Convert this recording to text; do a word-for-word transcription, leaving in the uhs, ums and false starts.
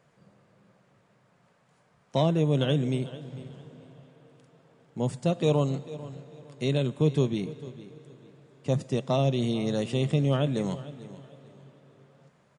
طالب العلم مفتقر إلى الكتب كافتقاره إلى شيخ يعلمه،